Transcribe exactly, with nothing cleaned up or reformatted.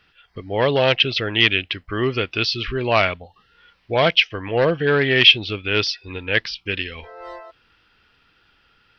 but more launches are needed to prove that this is reliable. Watch for more variations of this in the next video.